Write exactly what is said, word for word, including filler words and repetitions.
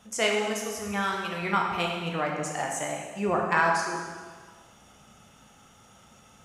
say, well, Miss Wilson-Young, you know, you're not paying me to write this essay. You are absolutely